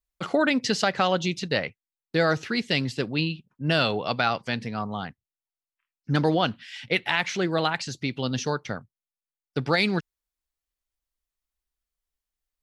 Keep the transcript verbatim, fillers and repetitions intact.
According to Psychology Today, there are three things that we know about venting online. Number one, it actually relaxes people in the short term. The brain